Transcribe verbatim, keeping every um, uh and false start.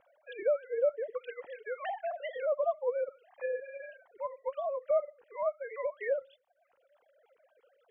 tecnología para poder eh, bueno, pues adoptar nuevas tecnologías.